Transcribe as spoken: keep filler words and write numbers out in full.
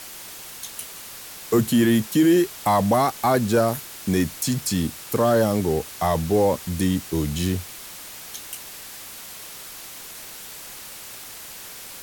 Okirikiri agba aja n'etiti triangle abụọ dị oji.